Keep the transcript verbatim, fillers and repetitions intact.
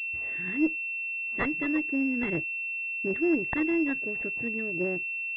はい。埼玉県生まれ。日本医科大学を卒業後、